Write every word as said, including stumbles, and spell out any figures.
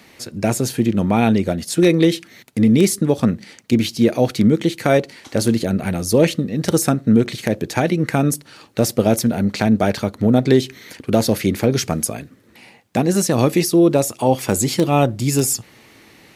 Das ist für die Normalanleger nicht zugänglich. In den nächsten Wochen gebe ich dir auch die Möglichkeit, dass du dich an einer solchen interessanten Möglichkeit beteiligen kannst. Das bereits mit einem kleinen Beitrag monatlich. Du darfst auf jeden Fall gespannt sein. Dann ist es ja häufig so, dass auch Versicherer dieses